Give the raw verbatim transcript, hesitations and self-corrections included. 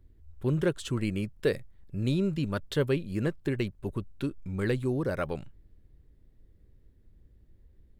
புன்றஃ சுழிநீத்த நீந்தி மற்றவை இனத்திடைப் புகுத்து மிளையோ ரறவும்